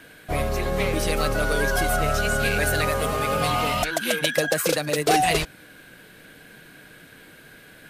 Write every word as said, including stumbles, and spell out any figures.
पीछे मत लगो इस चीज के, वैसा लगा तेरे को मेरे को मिलके निकलता सीधा मेरे दिल से।